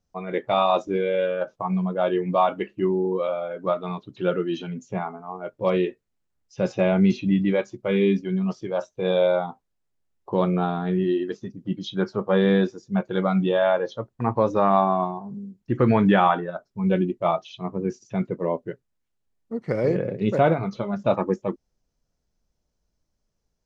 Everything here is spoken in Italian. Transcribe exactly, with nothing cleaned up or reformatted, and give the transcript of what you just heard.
fanno le case, fanno magari un barbecue, eh, guardano tutti l'Eurovision insieme, no? E poi se sei amici di diversi paesi, ognuno si veste con eh, i vestiti tipici del suo paese, si mette le bandiere, c'è una cosa tipo i mondiali, eh, mondiali di calcio, una cosa che si sente proprio. Ok, Eh, in beh, Italia non c'è mai stata questa